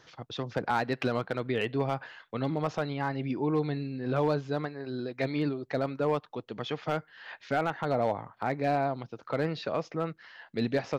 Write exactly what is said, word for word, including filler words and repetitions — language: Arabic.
بشوفهم في القعدات لما كانوا بيعيدوها، وان هم مثلا يعني بيقولوا من اللي هو الزمن الجميل والكلام دوت، كنت بشوفها فعلا حاجة روعة، حاجة ما تتقارنش اصلا باللي بيحصل